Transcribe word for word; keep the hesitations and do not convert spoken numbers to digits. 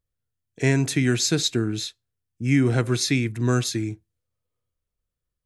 and to your sisters you have received mercy.